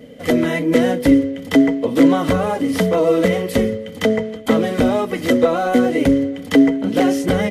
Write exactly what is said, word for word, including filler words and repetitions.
A magnet too, although my heart is falling too. I'm in love with your body.